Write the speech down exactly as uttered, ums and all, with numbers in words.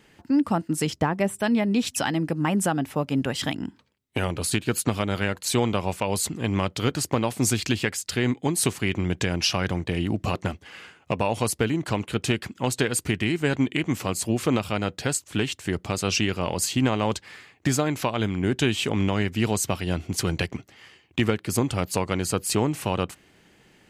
konnten sich da gestern ja nicht zu einem gemeinsamen Vorgehen durchringen. Ja, und das sieht jetzt nach einer Reaktion darauf aus. In Madrid ist man offensichtlich extrem unzufrieden mit der Entscheidung der E U-Partner. Aber auch aus Berlin kommt Kritik. Aus der S P D werden ebenfalls Rufe nach einer Testpflicht für Passagiere aus China laut. Die seien vor allem nötig, um neue Virusvarianten zu entdecken. Die Weltgesundheitsorganisation fordert